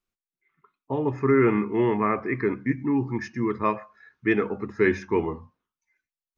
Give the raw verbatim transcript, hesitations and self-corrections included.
Alle freonen oan wa't ik in útnûging stjoerd haw, binne op it feest kommen.